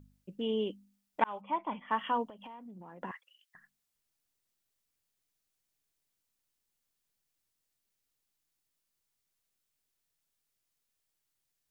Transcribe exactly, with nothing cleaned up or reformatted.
ที่เราแค่จ่ายค่าเข้าไปแค่หนึ่งร้อยบาทเอง